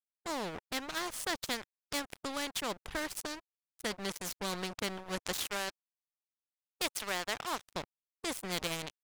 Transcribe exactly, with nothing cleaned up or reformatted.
"Oh, am I such an influential person?" said Missus Wilmington with a shrug. "It's rather awful, isn't it, Annie?